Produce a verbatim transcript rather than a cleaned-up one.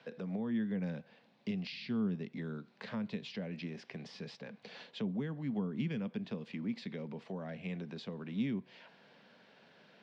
the more you're going to ensure that your content strategy is consistent. So where we were, even up until a few weeks ago, before I handed this over to you,